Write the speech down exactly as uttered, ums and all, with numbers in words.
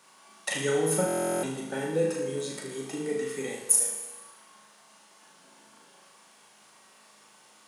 Trionfa l'Independent Music Meeting di Firenze.